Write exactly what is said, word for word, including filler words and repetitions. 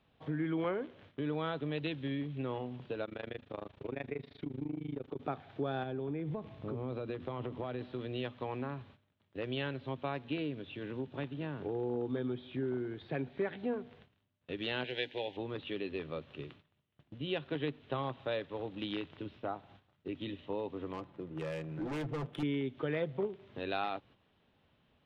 Plus loin? Plus loin que mes débuts, non, c'est la même époque. On a des souvenirs que parfois l'on évoque. Oh, ça dépend, je crois, des souvenirs qu'on a. Les miens ne sont pas gais, monsieur, je vous préviens. Oh, mais monsieur, ça ne fait rien. Eh bien, je vais pour vous, monsieur, les évoquer. Dire que j'ai tant fait pour oublier tout ça, et qu'il faut que je m'en souvienne. L'évoquer, qu'elle est bon. Hélas,